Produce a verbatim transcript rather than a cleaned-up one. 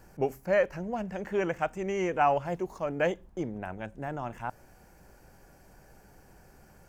บุฟเฟ่ทั้งวันทั้งคืนเลยครับที่นี่เราให้ทุกคนได้อิ่มหนำกันแน่นอนครับ